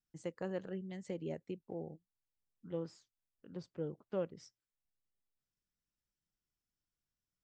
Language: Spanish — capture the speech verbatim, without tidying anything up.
En este caso el régimen sería tipo los, los productores.